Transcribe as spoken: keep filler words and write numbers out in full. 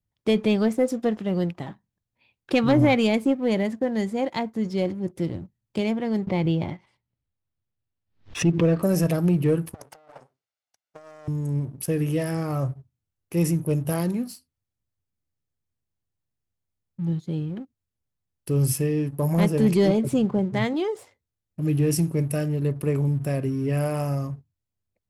Te tengo esta súper pregunta. ¿Qué Ajá. pasaría si pudieras conocer a tu yo del futuro? ¿Qué le preguntarías? Si pudiera conocer a mi yo del futuro, mm, sería que cincuenta años. No sé. Entonces, vamos a ¿A hacer tu el yo del cincuenta años? a mi yo de cincuenta años le preguntaría.